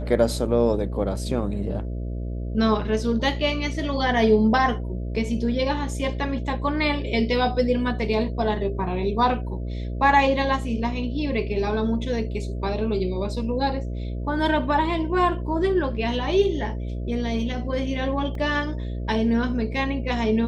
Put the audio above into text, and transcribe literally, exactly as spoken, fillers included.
que era solo decoración y ya. No, resulta que en ese lugar hay un barco, que si tú llegas a cierta amistad con él, él te va a pedir materiales para reparar el barco, para ir a las Islas Jengibre, que él habla mucho de que su padre lo llevaba a esos lugares. Cuando reparas el barco, desbloqueas la isla, y en la isla puedes ir al volcán, hay nuevas mecánicas, hay nuevas